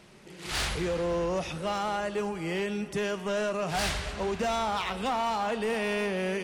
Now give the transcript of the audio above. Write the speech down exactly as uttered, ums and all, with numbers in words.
يروح غالي وينتظرها وداع غالي